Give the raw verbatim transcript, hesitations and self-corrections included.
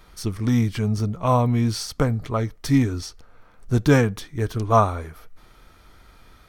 of legions and armies spent like tears, the dead yet alive.